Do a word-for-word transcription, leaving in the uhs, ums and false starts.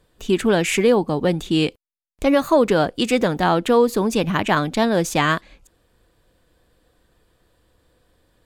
提出了十六个问题，但是后者一直等到州总检察长詹乐霞